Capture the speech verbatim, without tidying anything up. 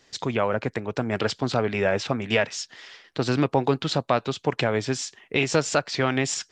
y ahora que tengo también responsabilidades familiares. Entonces me pongo en tus zapatos porque a veces esas acciones